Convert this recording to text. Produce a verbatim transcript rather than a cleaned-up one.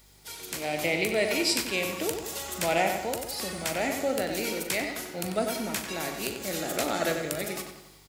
Delivery she came to Morocco. So ಮೊರಾಕೋದಲ್ಲಿ ಇವರಿಗೆ ಒಂಬತ್ತು ಮಕ್ಕಳಾಗಿ ಎಲ್ಲರೂ ಆರೋಗ್ಯವಾಗಿತ್ತು.